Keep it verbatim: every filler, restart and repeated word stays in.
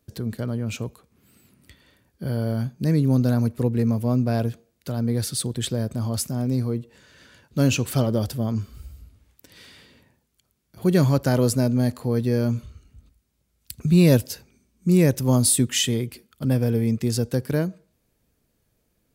el nagyon sok. Nem így mondanám, hogy probléma van, bár talán még ezt a szót is lehetne használni, hogy nagyon sok feladat van. Hogyan határoznád meg, hogy miért, miért van szükség a nevelőintézetekre,